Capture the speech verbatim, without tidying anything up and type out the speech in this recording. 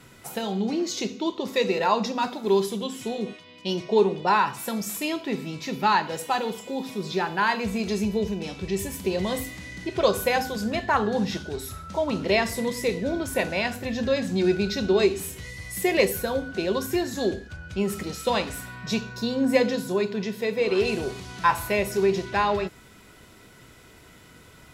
No Instituto Federal de Mato Grosso do Sul. Em Corumbá, são cento e vinte vagas para os cursos de Análise e Desenvolvimento de Sistemas e Processos Metalúrgicos, com ingresso no segundo semestre de dois mil e vinte e dois. Seleção pelo SISU. Inscrições de quinze a dezoito de fevereiro. Acesse o edital em